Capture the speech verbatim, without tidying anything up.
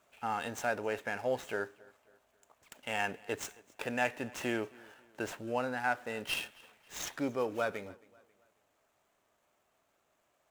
uh, inside the waistband holster, and it's connected to this one and a half inch scuba webbing